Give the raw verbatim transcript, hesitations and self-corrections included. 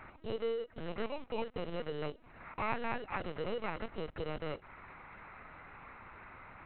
இது மிகவும் போல் தெரியவில்லை, ஆனால் அது விரைவாக கேட்கிறது.